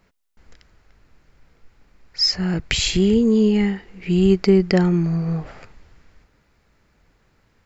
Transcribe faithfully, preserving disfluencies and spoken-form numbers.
сообщения виды домов